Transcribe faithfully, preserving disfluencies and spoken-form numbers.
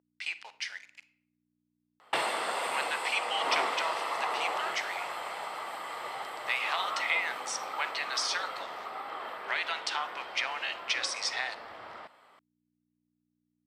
Peepal tree. When the people jumped off of the peepal tree, they held hands and went in a circle right on top of Jonah and Jesse's head.